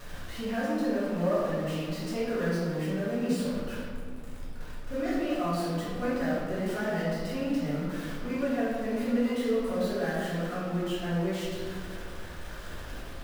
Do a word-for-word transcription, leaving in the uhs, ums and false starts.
She hasn't enough moral energy to take a resolution of any sort. Permit me also to point out that if I had detained him, we would have been committed to a course of action on which I wished